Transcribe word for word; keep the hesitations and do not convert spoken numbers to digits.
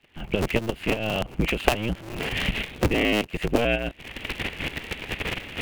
planteándose a muchos años de que se pueda